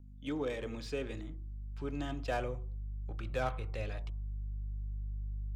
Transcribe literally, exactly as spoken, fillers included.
Yoweri Museveni pud nen calo obidok i telo.